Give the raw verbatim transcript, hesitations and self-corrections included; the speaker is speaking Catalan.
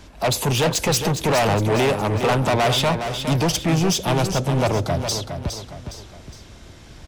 Els forjats que estructuraven el molí en planta baixa i dos pisos han estat enderrocats.